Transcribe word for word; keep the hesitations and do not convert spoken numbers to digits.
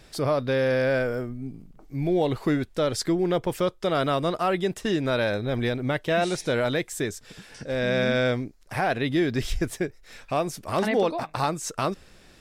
Så hade målskjutarskorna på fötterna en annan argentinare, nämligen McAllister, Alexis. Eh, herregud, hans, hans, mål, hans, hans